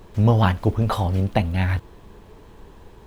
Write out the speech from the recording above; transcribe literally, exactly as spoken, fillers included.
เมื่อวานกูเพิ่งขอมิ้นแต่งงาน